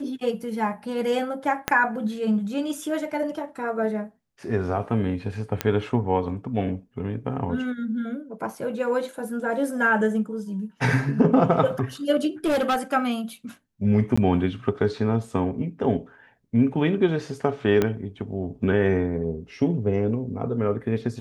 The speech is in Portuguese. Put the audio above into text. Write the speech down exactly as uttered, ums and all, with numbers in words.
jeito já, querendo que acabe o dia. O dia iniciou já querendo que acabe já. Exatamente, é sexta-feira chuvosa, muito bom. Pra mim tá ótimo. Uhum. Eu passei o dia hoje fazendo vários nadas, inclusive. Procrastinei o dia inteiro, basicamente. Muito bom, dia de procrastinação. Então, incluindo que hoje é sexta-feira e, tipo, né, chovendo, nada melhor do que a gente